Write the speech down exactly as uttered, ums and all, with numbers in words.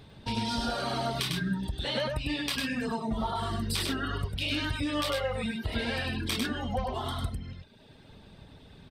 love you. Let me be the one to give you everything you want.